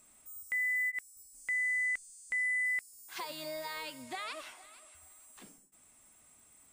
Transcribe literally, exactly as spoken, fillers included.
How you like that?